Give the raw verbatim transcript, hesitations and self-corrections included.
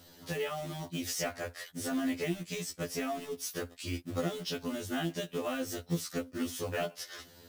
Реално и всякак. За манекенки специални отстъпки. Брънч, ако не знаете, това е закуска плюс обяд.